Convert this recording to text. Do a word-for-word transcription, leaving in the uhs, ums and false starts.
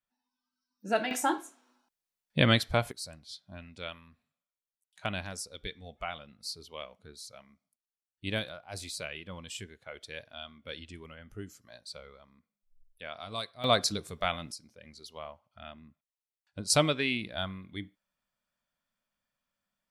Does that make sense? Yeah, it makes perfect sense, and um, kind of has a bit more balance as well, because um, you don't, as you say, you don't want to sugarcoat it, um, but you do want to improve from it. So um, yeah, I like I like to look for balance in things as well. Um, and some of the um, we